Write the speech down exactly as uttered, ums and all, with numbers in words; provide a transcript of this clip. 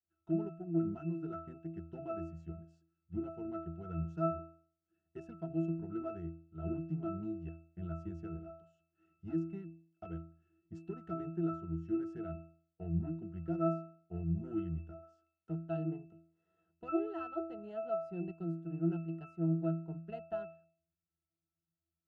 ¿Cómo lo pongo en manos de la gente que toma decisiones, de una forma que puedan usarlo? Es el famoso problema de la última milla en la ciencia de datos. Y es que, a ver, históricamente las soluciones eran o muy complicadas o muy limitadas. Totalmente. Por un lado, tenías la opción de construir una aplicación web completa